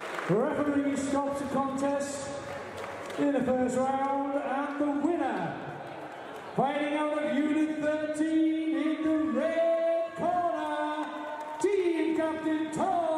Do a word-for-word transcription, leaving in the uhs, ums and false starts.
The referee stops the contest in the first round, and the winner, fighting out of Unit thirteen in the red corner, Team Captain Tom.